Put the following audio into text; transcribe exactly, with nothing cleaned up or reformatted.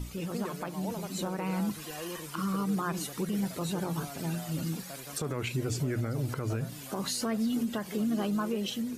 jeho západního vzorem a Mars bude nepozorovatelný. Co další vesmírné úkazy? Posledním takovým zajímavějším